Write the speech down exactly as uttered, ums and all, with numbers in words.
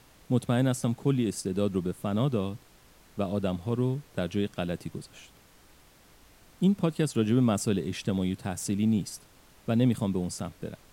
مطمئن هستم کلی استعداد رو به فنا داد و آدم‌ها رو در جای غلطی گذاشت. این پادکست راجع به مسائل اجتماعی و تحصیلی نیست و نمیخوام به اون سمت برم.